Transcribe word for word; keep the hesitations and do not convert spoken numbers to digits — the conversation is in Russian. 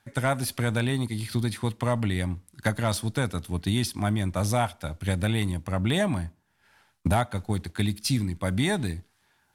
Это радость преодоления каких-то вот этих вот проблем. Как раз вот этот вот и есть момент азарта преодоления проблемы, да, какой-то коллективной победы,